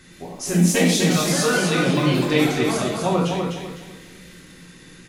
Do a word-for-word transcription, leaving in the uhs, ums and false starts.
Sensations are certainly among the day-to-day psychology.